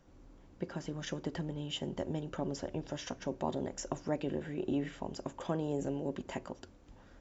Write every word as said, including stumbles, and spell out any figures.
because it will show determination that many problems and infrastructural bottlenecks of regulatory reforms of cronyism will be tackled.